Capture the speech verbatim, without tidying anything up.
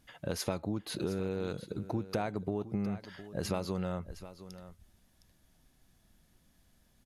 Es war gut, äh, gut dargeboten. Es war so eine